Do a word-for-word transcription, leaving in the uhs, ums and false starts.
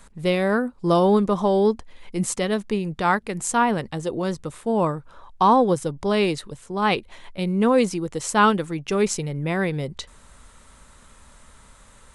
There, lo and behold, instead of being dark and silent as it was before, all was ablaze with light and noisy with the sound of rejoicing and merriment.